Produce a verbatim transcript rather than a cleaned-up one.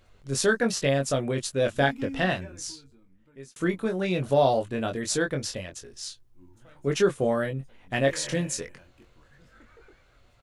The circumstance on which the effect depends is frequently involved in other circumstances, which are foreign and extrinsic.